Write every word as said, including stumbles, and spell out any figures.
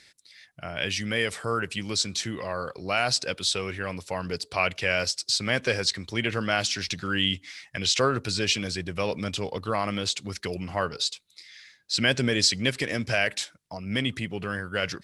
Uh, as you may have heard, if you listened to our last episode here on the Farm Bits podcast, Samantha has completed her master's degree and has started a position as a developmental agronomist with Golden Harvest. Samantha made a significant impact on many people during her graduate